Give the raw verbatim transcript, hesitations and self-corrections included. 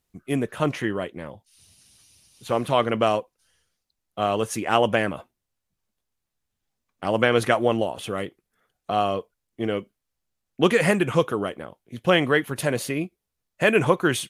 in the country right now. So I'm talking about, uh, let's see, Alabama. Alabama's got one loss, right? Uh, you know, look at Hendon Hooker right now. He's playing great for Tennessee. Hendon Hooker's